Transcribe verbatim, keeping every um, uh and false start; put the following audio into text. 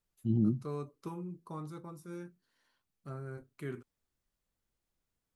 हम्म। तो तुम कौन से कौन से किरदार